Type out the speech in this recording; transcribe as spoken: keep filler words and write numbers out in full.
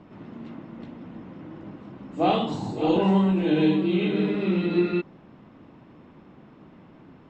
فاخرج